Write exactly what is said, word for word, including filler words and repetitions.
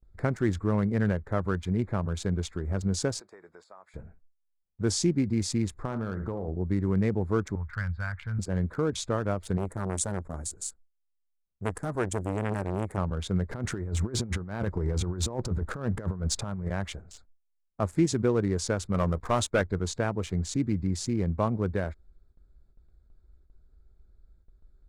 country's growing internet coverage and e-commerce industry has necessitated this option. The C B D C's primary goal will be to enable virtual transactions and encourage startups and e-commerce enterprises. The coverage of the internet and e-commerce in the country has risen dramatically as a result of the current government's timely actions. A feasibility assessment on the prospect of establishing C B D C in Bangladesh